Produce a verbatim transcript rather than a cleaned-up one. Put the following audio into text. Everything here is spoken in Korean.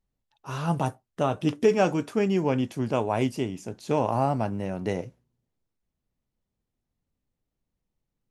아, 맞다. 빅뱅하고 이십일이 둘 다 와이지에 있었죠? 아, 맞네요. 네.